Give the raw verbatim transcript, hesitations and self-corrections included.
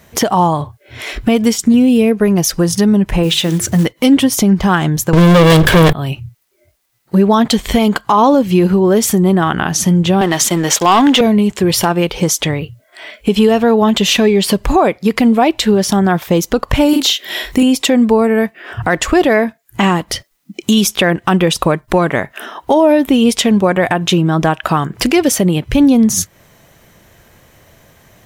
To all, may this new year bring us wisdom and patience in the interesting times that we live in currently. We want to thank all of you who listen in on us and join us in this long journey through Soviet history. If you ever want to show your support, you can write to us on our Facebook page, The Eastern Border, our Twitter at Eastern underscore border, or the eastern border at gmail dot com to give us any opinions,